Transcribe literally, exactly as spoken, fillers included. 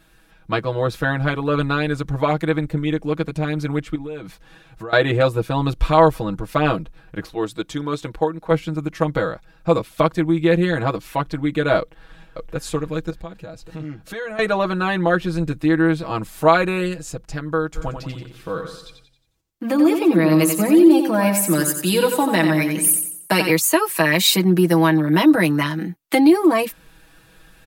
Michael Moore's Fahrenheit eleven nine is a provocative and comedic look at the times in which we live. Variety hails the film as powerful and profound. It explores the two most important questions of the Trump era. How the fuck did we get here, and how the fuck did we get out? That's sort of like this podcast. Hmm. Fahrenheit eleven nine marches into theaters on Friday, September twenty-first. The living room is where you make life's most beautiful memories. But your sofa shouldn't be the one remembering them. The new Life...